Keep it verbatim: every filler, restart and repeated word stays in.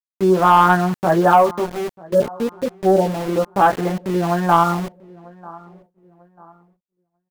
va, non so, gli autobus, oppure è meglio farle lì online.